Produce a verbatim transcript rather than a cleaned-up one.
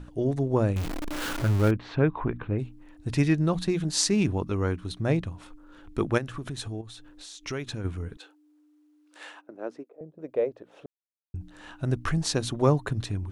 all the way, and rode so quickly that he did not even see what the road was made of, but went with his horse straight over it. And as he came to the gate it flew open, and the princess welcomed him with